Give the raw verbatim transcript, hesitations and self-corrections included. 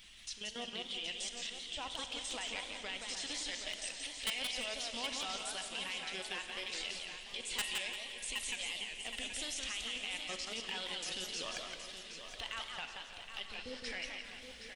Mineral nutrients drop like a slider right to the surface. They absorb more salts left behind through evaporation. It's heavier, sinks again, and brings those tiny and most new elements to absorb. The outcome, a deeper current.